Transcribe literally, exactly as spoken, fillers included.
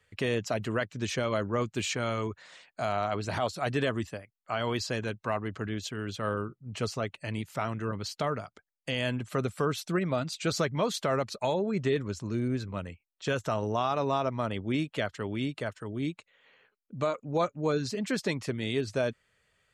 Kids. I directed the show. I wrote the show. Uh, I was the house. I did everything. I always say that Broadway producers are just like any founder of a startup. And for the first three months, just like most startups, all we did was lose money. Just a lot, a lot of money, week after week after week. But what was interesting to me is that